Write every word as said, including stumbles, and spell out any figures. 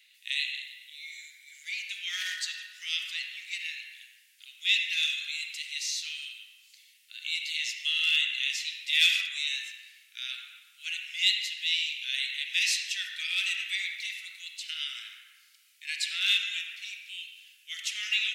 And you, you read the words of the prophet, you get a, a window into his soul, uh, into his mind as he dealt with uh, what it meant to be a, a messenger of God in a very difficult time, in a time when people were turning